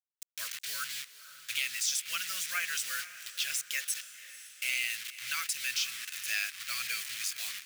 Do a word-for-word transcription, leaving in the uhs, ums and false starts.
Barbara Gordon. Again, it's just one of those writers where it just gets it. And not to mention that Redondo, who is on